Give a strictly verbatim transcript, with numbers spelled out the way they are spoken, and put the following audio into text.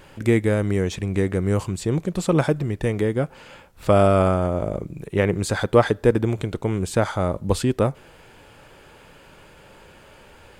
جيجا مية وعشرين جيجا مية وخمسين ممكن تصل لحد مئتين جيجا. ف يعني مساحة واحد تيرا دي ممكن تكون مساحة بسيطة.